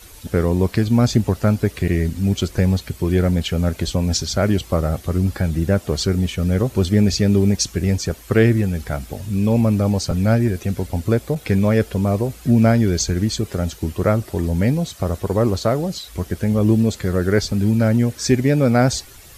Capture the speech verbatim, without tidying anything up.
Pero lo que es más importante que muchos temas que pudiera mencionar que son necesarios para, para un candidato a ser misionero, pues viene siendo una experiencia previa en el campo. No mandamos a nadie de tiempo completo que no haya tomado un año de servicio transcultural por lo menos para probar las aguas, porque tengo alumnos que regresan de un año sirviendo en A S